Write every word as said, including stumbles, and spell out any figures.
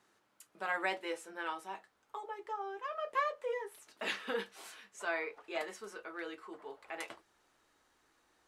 but I read this and then I was like, oh my god, I'm a pantheist. So yeah, this was a really cool book, and it